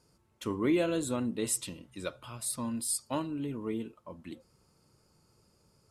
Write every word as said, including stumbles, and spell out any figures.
To realize one's destiny is a person's only real obligation.